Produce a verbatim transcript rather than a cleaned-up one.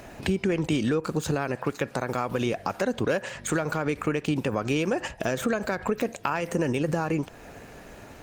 T twenty ලෝක කුසලාන cricket තරඟාවලිය අතරතුර ශ්‍රී ලංකාවේ ක්‍රීඩකීන්ට වගේම ශ්‍රී ලංකා ක්‍රිකට් ආයතන නිලධාරීන්